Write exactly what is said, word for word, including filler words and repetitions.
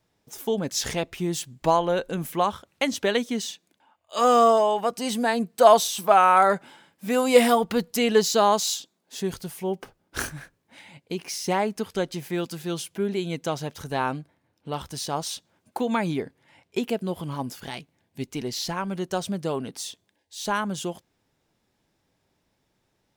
Vol met schepjes, ballen, een vlag en spelletjes. Oh, wat is mijn tas zwaar. Wil je helpen tillen, Sas? Zuchtte Flop. Ik zei toch dat je veel te veel spullen in je tas hebt gedaan, lachte Sas. Kom maar hier, ik heb nog een hand vrij. We tillen samen de tas met donuts. Samen zocht